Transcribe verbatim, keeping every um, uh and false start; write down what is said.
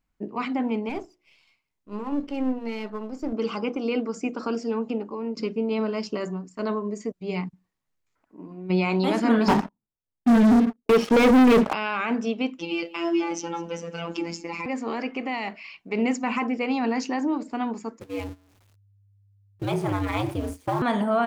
واحدة من الناس ممكن آه، بنبسط بالحاجات اللي هي البسيطة خالص، اللي ممكن نكون شايفين ان هي ملهاش لازمة بس انا بنبسط بيها. م- يعني مثلا مش مثلا. مم. مش لازم يبقى عندي بيت كبير قوي عشان انبسط، انا ممكن اشتري حاجة صغيرة كده بالنسبة لحد تاني ملهاش لازمة بس انا انبسطت بيها. ماشي انا معاكي، بس فاهمه اللي هو